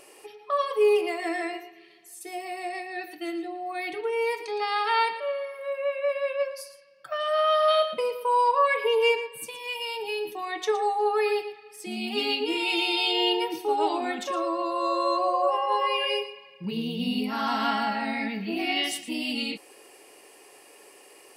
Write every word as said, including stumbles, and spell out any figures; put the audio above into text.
All the earth serve the Lord with gladness. Come before him singing for joy, singing for joy. We are his people.